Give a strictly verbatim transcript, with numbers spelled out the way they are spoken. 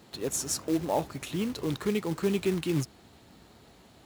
Jetzt ist oben auch gecleant und König und Königin gehen